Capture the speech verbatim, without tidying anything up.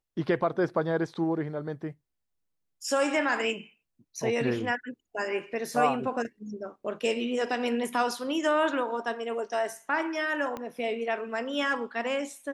¿Y qué parte de España eres tú originalmente? Soy de Madrid, soy Ok. originalmente de Madrid, pero soy Ah, un poco de mundo, porque he vivido también en Estados Unidos, luego también he vuelto a España, luego me fui a vivir a Rumanía, a Bucarest,